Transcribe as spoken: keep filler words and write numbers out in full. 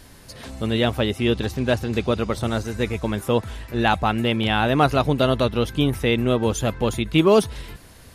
donde ya han fallecido trescientas treinta y cuatro personas desde que comenzó la pandemia. Además, la Junta anota otros quince nuevos positivos